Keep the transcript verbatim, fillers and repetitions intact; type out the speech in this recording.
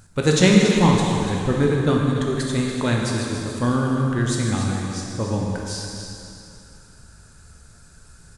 But the change of posture had permitted Duncan to exchange glances with the firm, piercing eyes of Uncas.